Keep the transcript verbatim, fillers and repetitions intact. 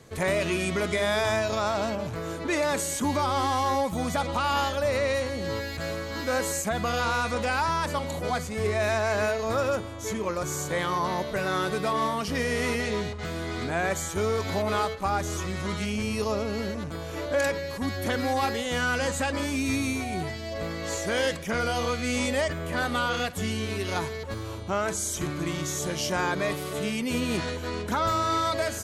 Terrible guerre, bien souvent on vous a parlé de ces braves gars en croisière sur l'océan plein de dangers. Mais ce qu'on n'a pas su vous dire, écoutez-moi bien les amis, c'est que leur vie n'est qu'un martyre, un supplice jamais fini. Quand